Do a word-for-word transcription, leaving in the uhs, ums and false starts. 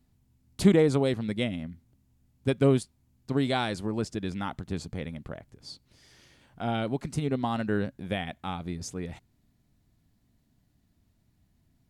two days away from the game that those three guys were listed as not participating in practice. Uh, we'll continue to monitor that, obviously.